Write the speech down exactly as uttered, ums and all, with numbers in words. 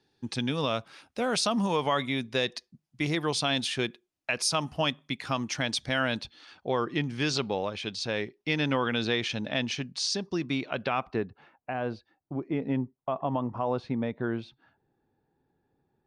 Tanula, there are some who have argued that behavioral science should at some point become transparent or invisible, I should say, in an organization and should simply be adopted as in, in uh, among policymakers